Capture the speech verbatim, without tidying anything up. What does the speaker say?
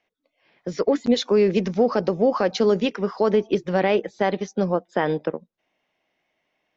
З усмішкою від вуха до вуха чоловік виходить із дверей сервісного центру.